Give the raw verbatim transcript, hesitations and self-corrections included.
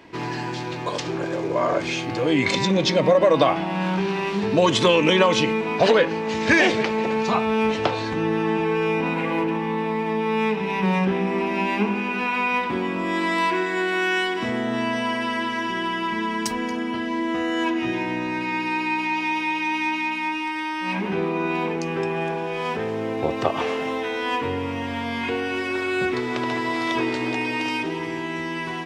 これはひどい傷口がバラバラだ。もう一度縫い直し運べ。へい。さあ。終わった。